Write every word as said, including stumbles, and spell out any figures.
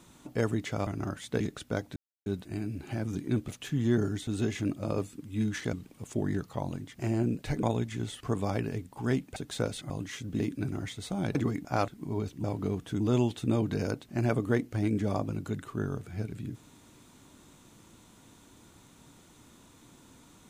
every child in our state expected and have the imp of two years position of you should have a four-year college. And tech colleges provide a great success. College should be in our society. Graduate out with, they'll go to little to no debt and have a great paying job and a good career ahead of you.